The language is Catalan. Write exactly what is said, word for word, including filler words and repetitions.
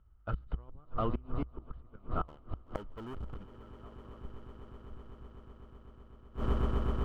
Es troba a l'Índic occidental: el talús continental de l'Atlàntic.